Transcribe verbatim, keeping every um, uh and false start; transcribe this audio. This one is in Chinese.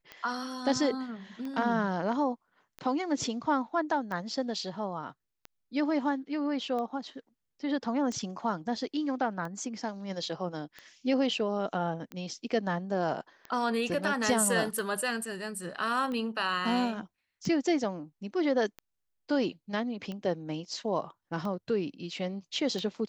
但是啊，嗯，啊，然后同样的情况换到男生的时候啊，又会换，又会说换出，就是同样的情况，但是应用到男性上面的时候呢，又会说呃，你是一个男的，哦，你一个怎么大男生这样了怎么这样子这样子啊？明白。啊？就这种，你不觉得对男女平等没错，然后对以前确实是父